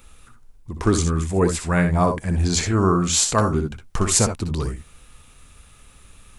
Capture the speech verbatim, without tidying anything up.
The prisoner's voice rang out, and his hearers started perceptibly.